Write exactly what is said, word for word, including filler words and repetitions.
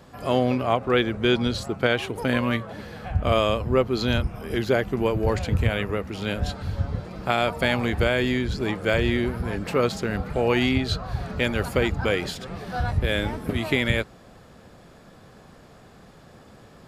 Owned, operated business, the Paschal family, uh, represent exactly what Washington County represents. High family values, they value and trust their employees, and they're faith-based. And you can't ask